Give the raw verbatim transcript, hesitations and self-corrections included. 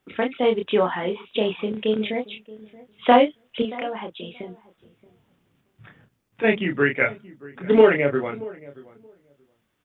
conference over to your host, Jason Gingerich. So, please go ahead, Jason. Thank you, Brika. Good morning, everyone.